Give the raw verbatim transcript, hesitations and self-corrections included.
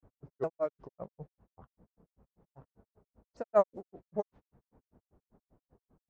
level. So,